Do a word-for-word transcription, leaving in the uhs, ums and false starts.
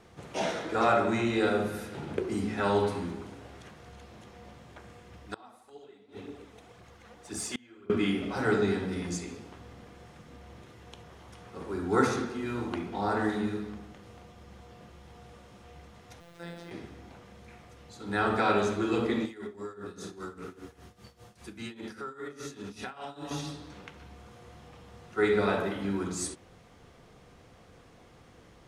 God, we have beheld you. Not fully. To see you would be utterly amazing. But we worship you, we honor you. Thank you. So now, God, as we look into your word, as we're to be encouraged and challenged, pray, God, that you would speak.